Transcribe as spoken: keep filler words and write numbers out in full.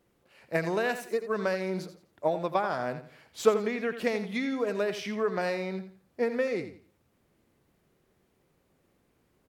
unless it remains on the vine, so neither can you unless you remain in me.